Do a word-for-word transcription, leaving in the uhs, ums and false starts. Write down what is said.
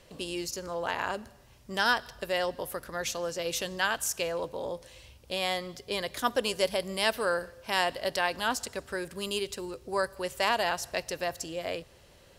be used in the lab, not available for commercialization, not scalable. And in a company that had never had a diagnostic approved, we needed to work with that aspect of F D A.